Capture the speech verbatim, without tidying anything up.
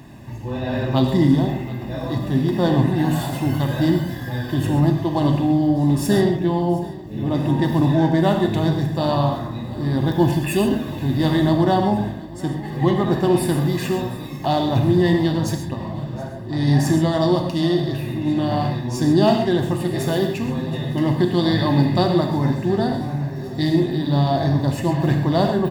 Valdivia, Estrellita de los Ríos es un jardín que en su momento, bueno, tuvo un incendio, durante un tiempo no pudo operar y a través de esta eh, reconstrucción que hoy día reinauguramos, se vuelve a prestar un servicio a las niñas y niños del sector. Eh, sin lugar a dudas que es una señal del esfuerzo que se ha hecho con el objeto de aumentar la cobertura en la educación preescolar en